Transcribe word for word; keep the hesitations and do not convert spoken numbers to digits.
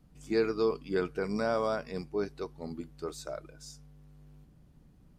Izquierdo y alternaba en puestos con Víctor Salas.